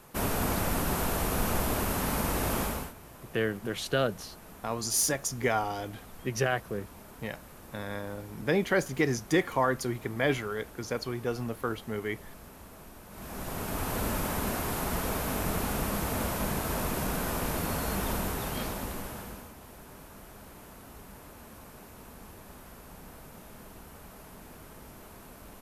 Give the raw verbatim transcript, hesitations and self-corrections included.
They're they're studs. I was a sex god. Exactly. Yeah. And then he tries to get his dick hard so he can measure it, because that's what he does in the first movie.